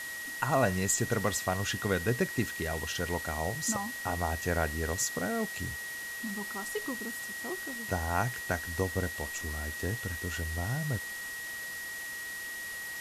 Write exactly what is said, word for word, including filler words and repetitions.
Ale nie ste trebárs fanúšikovia detektívky alebo Sherlocka Holmesa no. a máte radi rozprávky. Nebo klasiku proste celkovo. Tak, tak dobre počúvajte, pretože máme